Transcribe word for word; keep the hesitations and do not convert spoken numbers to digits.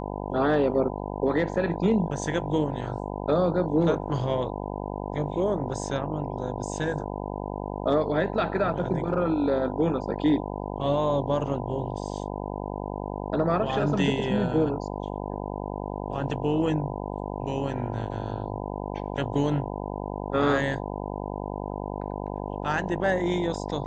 معايا برضه. هو جايب سالب اتنين. بس جاب جون يعني. اه جاب جون. خد مهارات. جاب جون بس عمل بالسالب. اه وهيطلع كده اعتقد يعني بره البونص اكيد. اه بره البونص. انا ما اعرفش اصلا وعندي مين البونص. وعندي بوين. بوين آه، جاب جون معايا. عندي بقى ايه يا اسطى؟